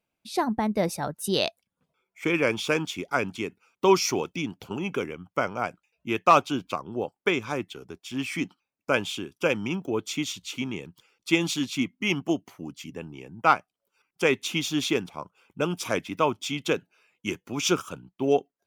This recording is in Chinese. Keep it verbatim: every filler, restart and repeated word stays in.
上班的小姐。虽然三起案件都锁定同一个人犯案，也大致掌握被害者的资讯，但是在民国七十七年监视器并不普及的年代，在弃尸现场能采集到基证也不是很多，